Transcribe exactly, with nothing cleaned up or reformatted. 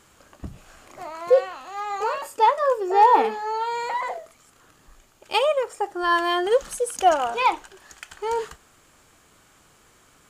What's that over there? It looks like a La La Loopsy store. Yeah. Um,